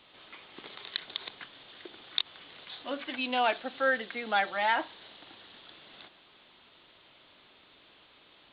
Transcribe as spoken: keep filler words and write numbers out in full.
Most of you know I prefer to do my rasp